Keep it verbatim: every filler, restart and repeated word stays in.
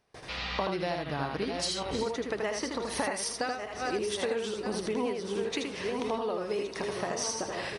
Olivera Gavrić. Uoči pedesetog festa i što još ozbiljnije zvuči pola veka festa.